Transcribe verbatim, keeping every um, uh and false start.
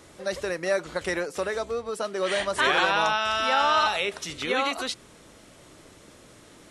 そんな人に迷惑かける、それがブーブーさんでございますけれども、いやーエッチ充実し